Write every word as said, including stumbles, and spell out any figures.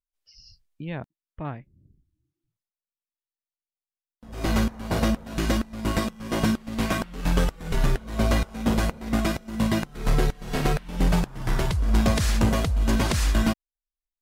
Yeah, bye.